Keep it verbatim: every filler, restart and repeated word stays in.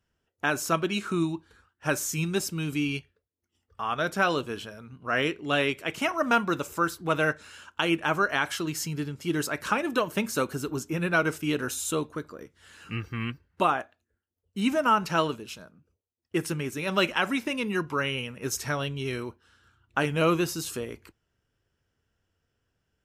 as somebody who has seen this movie on a television, right? Like, I can't remember the first, whether I had ever actually seen it in theaters. I kind of don't think so, because it was in and out of theaters so quickly. Mm-hmm. But even on television, it's amazing. And like, everything in your brain is telling you, I know this is fake.